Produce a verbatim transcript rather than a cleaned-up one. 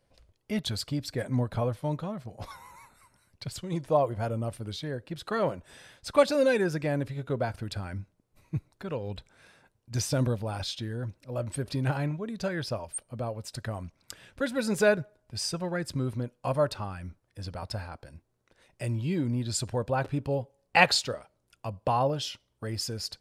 It just keeps getting more colorful and colorful. Just when you thought we've had enough for this year, it keeps growing. So question of the night is, again, if you could go back through time, good old December of last year, eleven fifty-nine, what do you tell yourself about what's to come? First person said, the civil rights movement of our time is about to happen, and you need to support Black people extra. Abolish racist